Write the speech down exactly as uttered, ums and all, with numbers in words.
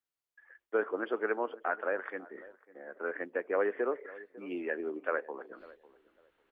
Entonces, con eso queremos atraer gente, atraer gente aquí a Vallejeros y, ya digo, evitar la despoblación.